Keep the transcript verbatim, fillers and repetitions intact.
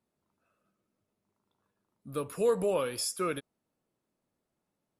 The poor boy stood